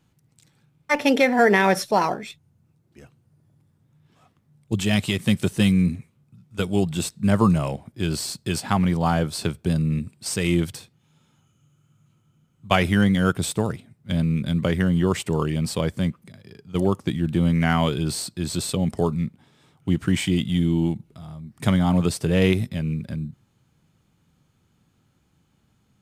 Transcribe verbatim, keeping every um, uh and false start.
I can give her now is flowers. Yeah. Well, Jackie, I think the thing that we'll just never know is is how many lives have been saved by hearing Erica's story and, and by hearing your story. And so I think the work that you're doing now is is just so important. We appreciate you um, coming on with us today and and